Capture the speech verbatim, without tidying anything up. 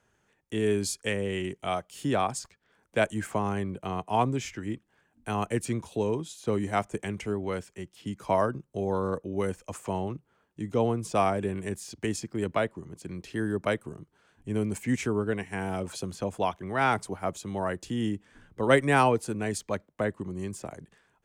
is a uh, kiosk that you find uh, on the street. Uh, it's enclosed, so you have to enter with a key card or with a phone. You go inside, and it's basically a bike room. It's an interior bike room. You know, in the future, we're going to have some self-locking racks. We'll have some more I T. But right now, it's a nice bike, bike room on the inside.